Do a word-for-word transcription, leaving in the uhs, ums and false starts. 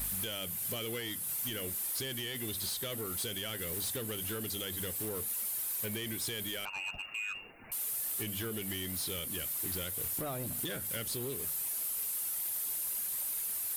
Uh, by the way, you know, San Diego was discovered, San Diego was discovered by the Germans in nineteen oh four, and named it San Diego. In German means, uh, yeah, exactly. Well, you know. Yeah, absolutely.